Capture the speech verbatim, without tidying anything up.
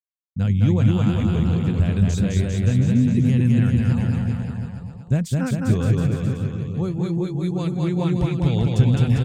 Now, you now, and I would look at that and say, then you need to get in there and help. That's, That's not good. good. We, we, we, we, want, we want people to not